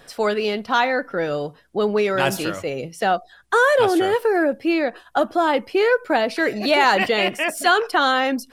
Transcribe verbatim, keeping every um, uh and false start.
for the entire crew when we were That's in D C. True. So I don't ever appear apply peer pressure. Yeah, Jenks, sometimes